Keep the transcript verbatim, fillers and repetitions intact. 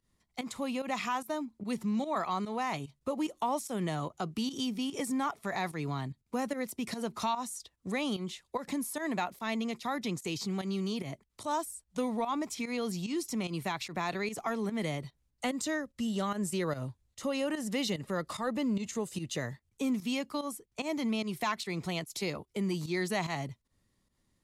And Toyota has them, with more on the way. But we also know a B E V is not for everyone. Whether it's because of cost, range, or concern about finding a charging station when you need it. Plus, the raw materials used to manufacture batteries are limited. Enter Beyond Zero, Toyota's vision for a carbon-neutral future. In vehicles and in manufacturing plants, too, in the years ahead.